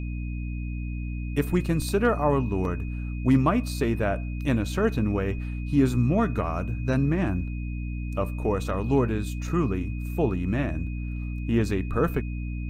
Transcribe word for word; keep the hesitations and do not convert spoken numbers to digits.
If we consider our Lord, we might say that, in a certain way, he is more God than man. Of course, our Lord is truly, fully man. He is a perfect